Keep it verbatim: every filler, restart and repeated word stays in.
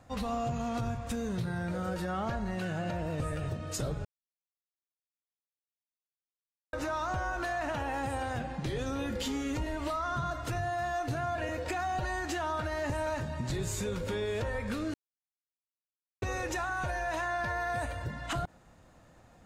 बात न जाने है सब जाने है, दिल की बातें धड़कन जाने है, जिस पे गुजर जाने है।